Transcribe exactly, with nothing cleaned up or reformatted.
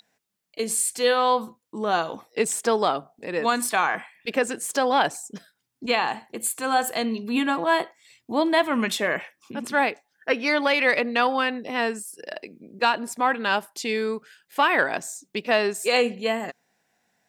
is still low. It's still low. It is. One star. Because it's still us. Yeah, it's still us. And you know what? We'll never mature. That's right. A year later, and no one has gotten smart enough to fire us because... Yeah, yeah.